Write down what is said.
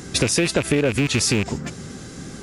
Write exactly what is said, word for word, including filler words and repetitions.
Esta sexta-feira, vinte e cinco